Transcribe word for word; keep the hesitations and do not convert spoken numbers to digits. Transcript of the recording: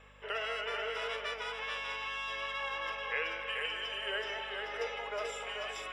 El día en que tú naciste